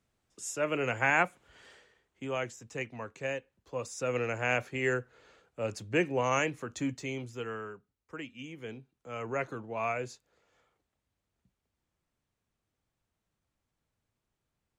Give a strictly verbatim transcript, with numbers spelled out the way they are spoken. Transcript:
seven and a half. He likes to take Marquette plus seven and a half here. Uh, it's a big line for two teams that are pretty even uh, record-wise.